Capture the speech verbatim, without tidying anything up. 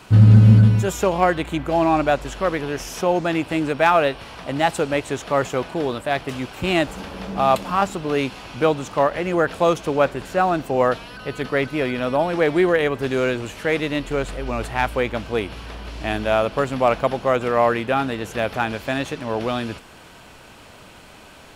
It's just so hard to keep going on about this car because there's so many things about it, and that's what makes this car so cool. And the fact that you can't uh, possibly build this car anywhere close to what it's selling for, it's a great deal. You know, the only way we were able to do it is was trade it into us when it was halfway complete. And uh, the person bought a couple cars that are already done. They just didn't have time to finish it, and were willing to